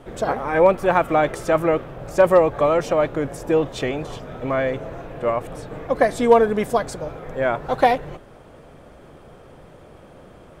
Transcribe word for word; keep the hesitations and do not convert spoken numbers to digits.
Sorry. I want to have like several several colors so I could still change in my drafts. Okay, so you wanted to be flexible. Yeah. Okay.